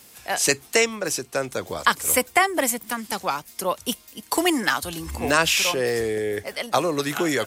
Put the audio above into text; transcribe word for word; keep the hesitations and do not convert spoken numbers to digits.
Settembre settantaquattro. Ah, settembre settantaquattro. E, e come è nato l'incontro? Nasce, allora lo dico io,